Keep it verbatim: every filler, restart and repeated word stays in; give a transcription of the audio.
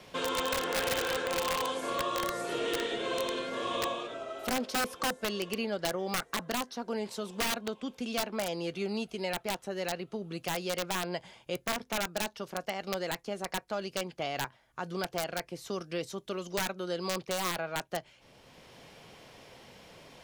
Francesco, pellegrino da Roma, abbraccia con il suo sguardo tutti gli armeni riuniti nella Piazza della Repubblica a Yerevan e porta l'abbraccio fraterno della Chiesa cattolica intera ad una terra che sorge sotto lo sguardo del monte Ararat